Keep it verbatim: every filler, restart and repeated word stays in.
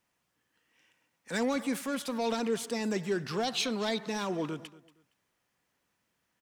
And I want you, first of all, to understand that your direction right now will determine